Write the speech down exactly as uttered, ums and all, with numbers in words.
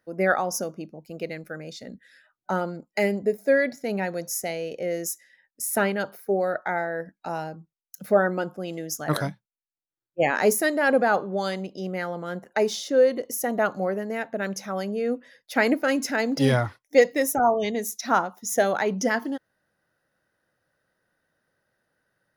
there also people can get information. Um, and the third thing I would say is sign up for our uh, for our monthly newsletter. Okay. Yeah, I send out about one email a month. I should send out more than that, but I'm telling you, trying to find time to Yeah. fit this all in is tough. So I definitely